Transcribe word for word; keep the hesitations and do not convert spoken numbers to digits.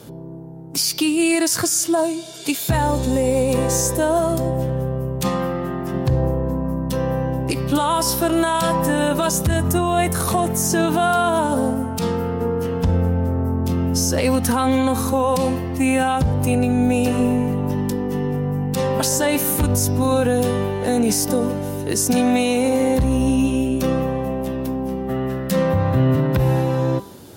Die skuur is gesluit, die veld lê stil. Die plaas vernate, was dit ooit God se wil? Sy hoed hang nog op die hak teen die muur, maar sy voetspore in die stof is nie meer hier.